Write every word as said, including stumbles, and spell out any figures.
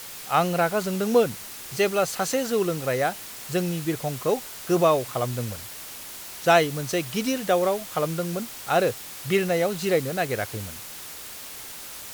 आं रागा जोंदोंमोन जेब्ला सासे जौ लोंग्राया जोंनि बिरखंखौ गोबाव खालामदोंमोन, जाय मोनसे गिदिर दावराव खालामदोंमोन आरो बिरनायाव जिरायनो नागेराखैमोन।